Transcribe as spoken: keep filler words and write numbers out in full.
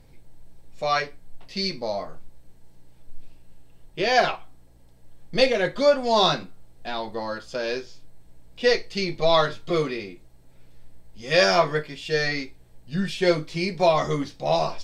Fight T-Bar. Yeah, make it a good one, Algar says. Kick T-Bar's booty. Yeah, Ricochet, you show T-Bar who's boss.